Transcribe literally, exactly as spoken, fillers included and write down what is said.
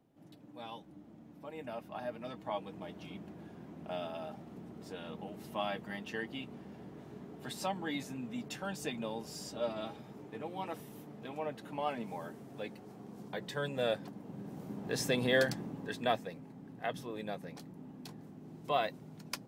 Well, funny enough, I have another problem with my Jeep. Uh, it's an oh five Grand Cherokee. For some reason, the turn signals, uh, they don't want to they don't want it to come on anymore. Like, I turn the this thing here, there's nothing. Absolutely nothing. But